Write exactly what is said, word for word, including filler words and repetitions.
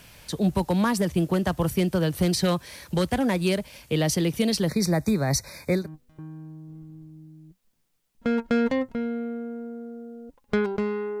Un poco más del cincuenta por ciento del censo votaron ayer en las elecciones legislativas. El...